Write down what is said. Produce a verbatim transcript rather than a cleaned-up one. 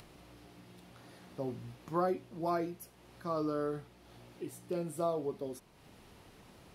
The bright white color, it stands out with those